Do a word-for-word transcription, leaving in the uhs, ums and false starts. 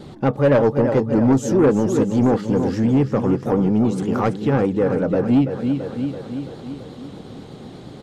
Après la reconquête de Mossoul annoncée dimanche neuf juillet par le Premier ministre irakien Haïder el-Abadi,